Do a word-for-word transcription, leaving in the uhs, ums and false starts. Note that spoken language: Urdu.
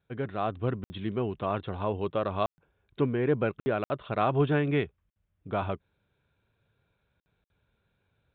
اگر رات بھر بجلی میں اتار چڑھاؤ ہوتا رہا تو میرے برقی آلات خراب ہو جائیں گے۔ گاہک